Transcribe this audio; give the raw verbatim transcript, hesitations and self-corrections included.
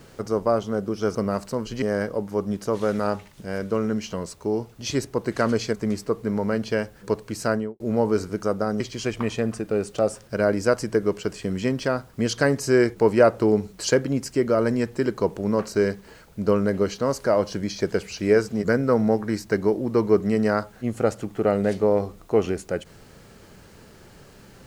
Bardzo ważne, duże wykonawcą, życie obwodnicowe na Dolnym Śląsku. Dzisiaj spotykamy się w tym istotnym momencie podpisaniu umowy z zadaniem. trzydzieści sześć miesięcy to jest czas realizacji tego przedsięwzięcia. Mieszkańcy powiatu trzebnickiego, ale nie tylko, północy Dolnego Śląska, oczywiście też przyjezdni, będą mogli z tego udogodnienia infrastrukturalnego korzystać.